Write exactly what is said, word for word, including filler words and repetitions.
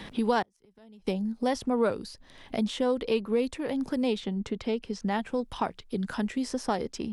He was, if anything, less morose, and showed a greater inclination to take his natural part in country society.